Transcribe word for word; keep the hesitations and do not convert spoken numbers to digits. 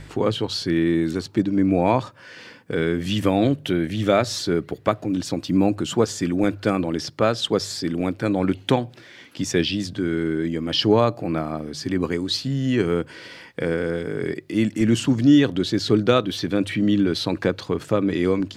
fois sur ces aspects de mémoire euh, vivante, vivace, pour pas qu'on ait le sentiment que soit c'est lointain dans l'espace, soit c'est lointain dans le temps, qu'il s'agisse de Yom HaShoah, qu'on a célébré aussi, euh, euh, et, et le souvenir de ces soldats, de ces vingt-huit mille cent quatre femmes et hommes qui